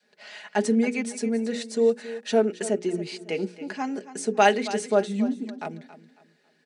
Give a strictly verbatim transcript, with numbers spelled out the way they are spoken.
Also, mir geht's zumindest so, schon seitdem ich denken kann, sobald ich das Wort Jugendamt